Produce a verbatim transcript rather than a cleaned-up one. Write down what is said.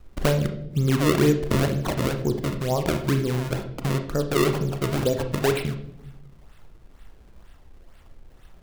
Then immediately connect contact with water using preparation for the best position.